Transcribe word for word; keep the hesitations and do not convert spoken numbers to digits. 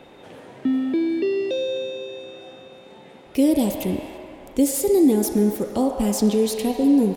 Good afternoon. This is an announcement for all passengers traveling on